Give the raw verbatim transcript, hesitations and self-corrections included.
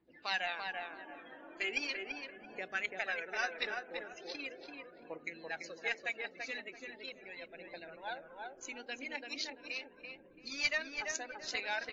para, para pedir, pedir que aparezca la verdad, pero por exigir, porque la sociedad está en condiciones de exigir que hoy aparezca la verdad, sino también aquellas que quieran hacer llegar